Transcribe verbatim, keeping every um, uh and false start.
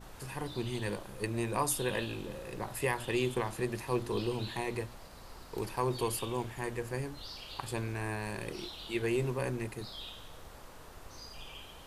تتحرك من هنا بقى، ان القصر ال- فيه عفاريت، والعفاريت بتحاول تقول لهم حاجة، وتحاول توصل لهم حاجة، فاهم؟ عشان آه، يبينوا بقى ان كده.